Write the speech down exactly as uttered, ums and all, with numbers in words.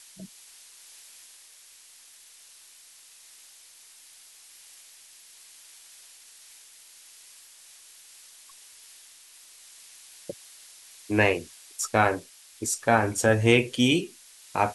नहीं, इसका इसका आंसर है कि आप